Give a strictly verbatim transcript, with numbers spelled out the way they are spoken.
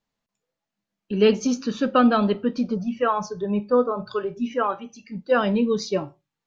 Il existe cependant de petites différences de méthode entre les différents viticulteurs et négociants.